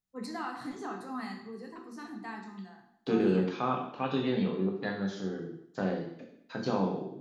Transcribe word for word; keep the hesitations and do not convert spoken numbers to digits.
我知道很小众哎，我觉得它不算很大众的对对对，导演。他他最近有一个片子是在，他叫